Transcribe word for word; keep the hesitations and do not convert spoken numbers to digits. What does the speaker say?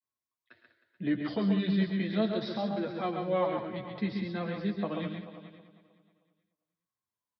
Les premiers épisodes semblent avoir été scénarisés par l'équipe.